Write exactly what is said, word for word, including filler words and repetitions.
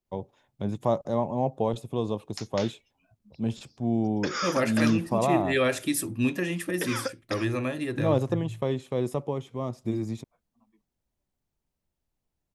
Mas fa- é uma, é uma aposta filosófica que você faz. Mas, tipo, Eu acho que faz e muito sentido. falar, Eu ah, acho que isso, muita gente faz isso, tipo, talvez a maioria não, delas. exatamente faz, faz essa aposta. Tipo, ah, se Deus existe,